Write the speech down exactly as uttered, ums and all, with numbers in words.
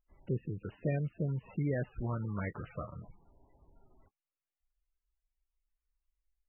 This is the Samson C S one microphone.